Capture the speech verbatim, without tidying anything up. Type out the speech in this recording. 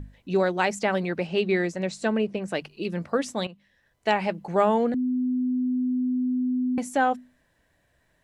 your lifestyle and your behaviors. And there's so many things, like even personally, that I have grown myself.